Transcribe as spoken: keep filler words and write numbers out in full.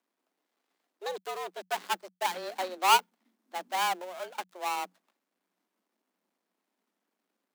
من شروط صحة السعي أيضا تتابع الأصوات.